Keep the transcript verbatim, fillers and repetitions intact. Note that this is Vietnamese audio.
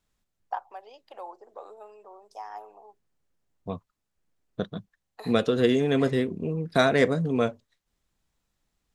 Tập mà riết cái đùi cho nó bự hơn đùi con trai mà. Wow. Thật mà tôi thấy nếu mà thế cũng khá đẹp á, nhưng mà